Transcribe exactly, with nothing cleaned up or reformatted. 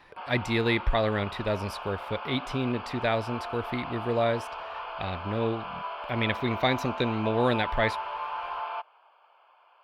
Ideally, probably around two thousand square foot, eighteen to two thousand square feet, we've realized. Uh, no, I mean, if we can find something more in that price